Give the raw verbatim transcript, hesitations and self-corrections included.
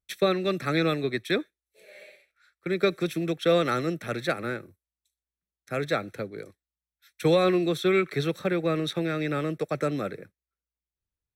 싶어하는 건 당연한 거겠죠? 그러니까 그 중독자와 나는 다르지 않아요. 다르지 않다고요. 좋아하는 것을 계속 하려고 하는 성향이 나는 똑같단 말이에요.